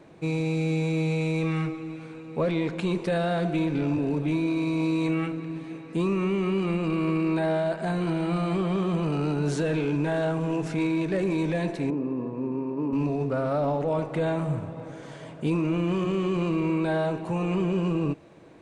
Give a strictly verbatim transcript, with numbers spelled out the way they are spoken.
والكتاب المبين إنا أنزلناه في ليلة مباركة إنا كنا